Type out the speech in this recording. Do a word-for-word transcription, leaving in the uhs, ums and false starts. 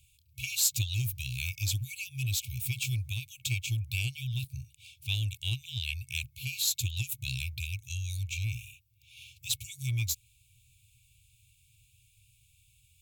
Peace to Live By is a radio ministry featuring Bible teacher Daniel Litton, found online at peace to live by dot org. This program is